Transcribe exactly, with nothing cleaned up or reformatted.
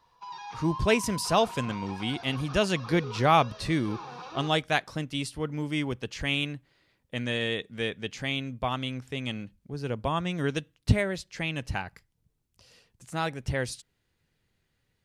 who plays himself in the movie, and he does a good job too. Unlike that Clint Eastwood movie with the train and the, the, the train bombing thing, and was it a bombing or the terrorist train attack? It's not like the terrorist.